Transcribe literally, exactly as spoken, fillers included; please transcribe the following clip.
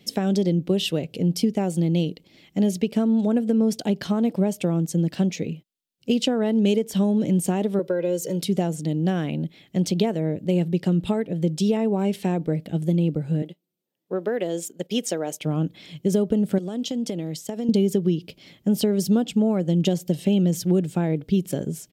It's founded in Bushwick in two thousand eight and has become one of the most iconic restaurants in the country. H R N made its home inside of Roberta's in two thousand nine, and together they have become part of the D I Y fabric of the neighborhood. Roberta's, the pizza restaurant, is open for lunch and dinner seven days a week and serves much more than just the famous wood-fired pizzas.